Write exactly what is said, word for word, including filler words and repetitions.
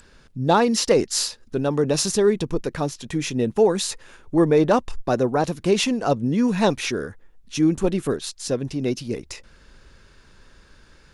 Nine states, the number necessary to put the Constitution in force, were made up by the ratification of New Hampshire, June twenty-first, seventeen eighty-eight.